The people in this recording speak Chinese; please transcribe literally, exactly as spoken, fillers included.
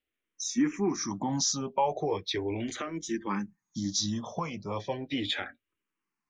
其附属公司包括九龙仓集团以及汇德丰地产。